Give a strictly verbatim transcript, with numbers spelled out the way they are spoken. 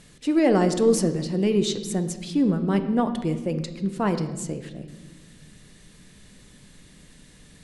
She realised also that her ladyship's sense of humour might not be a thing to confide in safely.